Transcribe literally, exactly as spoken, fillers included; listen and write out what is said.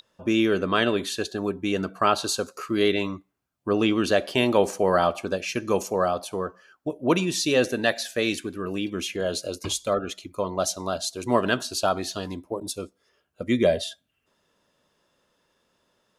be, or the minor league system would be in the process of creating relievers that can go four outs or that should go four outs? Or what, what do you see as the next phase with relievers here as, as the starters keep going less and less? There's more of an emphasis, obviously, on the importance of, of you guys.